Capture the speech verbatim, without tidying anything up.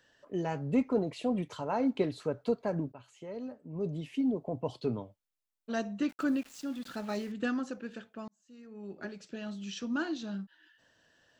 La déconnexion du travail, qu'elle soit totale ou partielle, modifie nos comportements. La déconnexion du travail, évidemment, ça peut faire penser au, à l'expérience du chômage.